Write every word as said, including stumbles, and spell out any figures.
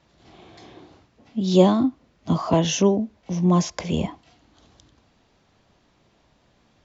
я нахожу в москве